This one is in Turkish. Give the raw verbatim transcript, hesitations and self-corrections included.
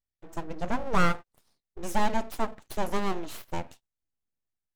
tabii durum da biz öyle çok çözememiştik.